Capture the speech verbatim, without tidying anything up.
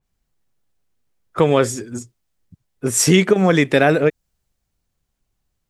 Como, es- sí, como literal.